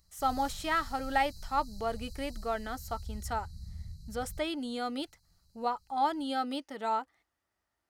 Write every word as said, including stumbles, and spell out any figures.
समस्याहरूलाई थप वर्गीकृत गर्न सकिन्छ, जस्तै नियमित वा अनियमित र